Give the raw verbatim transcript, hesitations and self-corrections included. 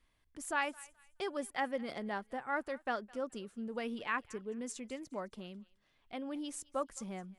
Besides, it was evident enough that Arthur felt guilty from the way he acted when Mister Dinsmore came, and when he spoke to him.